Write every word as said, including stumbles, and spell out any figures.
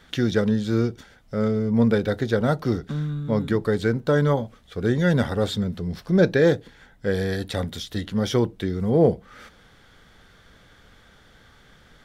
旧ジャニーズ問題だけじゃなく、まあ、業界全体のそれ以外のハラスメントも含めて、えー、ちゃんとしていきましょうっていうのを